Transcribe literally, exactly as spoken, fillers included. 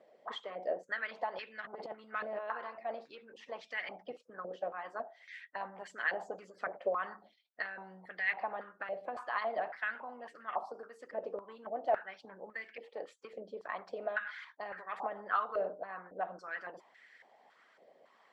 gestellt ist. Ne? Wenn ich dann eben noch einen Vitaminmangel habe, dann kann ich eben schlechter entgiften, logischerweise. Ähm, das sind alles so diese Faktoren. Ähm, von daher kann man bei fast allen Erkrankungen das immer auf so gewisse Kategorien runterbrechen. Und Umweltgifte ist definitiv ein Thema, äh, worauf man ein Auge ähm, machen sollte. Das